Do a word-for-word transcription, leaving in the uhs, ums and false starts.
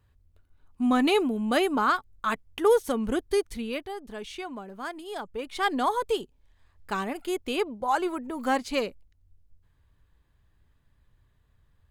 મને મુંબઈમાં આટલું સમૃદ્ધ થિયેટર દૃશ્ય મળવાની અપેક્ષા નહોતી કારણ કે તે બોલિવૂડનું ઘર છે.